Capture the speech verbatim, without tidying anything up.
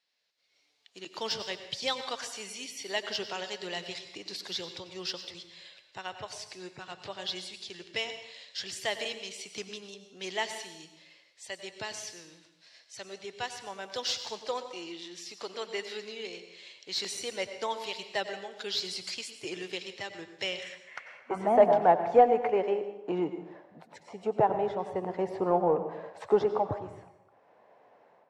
Et quand j'aurai bien encore saisi, c'est là que je parlerai de la vérité, de ce que j'ai entendu aujourd'hui. Par rapport à ce que, par rapport à Jésus qui est le Père, je le savais, mais c'était minime. Mais là, c'est, ça dépasse, ça me dépasse, mais en même temps, je suis contente et je suis contente d'être venue et, et je sais maintenant véritablement que Jésus-Christ est le véritable Père. Et c'est ça qui m'a bien éclairée. Et si Dieu permet, j'enseignerai selon euh, ce que j'ai compris.